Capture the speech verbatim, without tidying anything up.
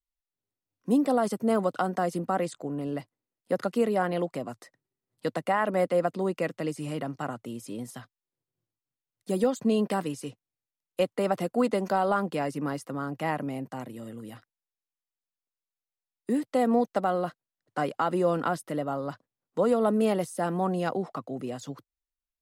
Minkälaiset neuvot antaisin pariskunnille, jotka kirjaani lukevat, jotta käärmeet eivät luikertelisi heidän paratiisiinsa? Ja jos niin kävisi, etteivät he kuitenkaan lankeaisi maistamaan käärmeen tarjoiluja. Yhteen muuttavalla tai avioon astelevalla voi olla mielessään monia uhkakuvia suhteen.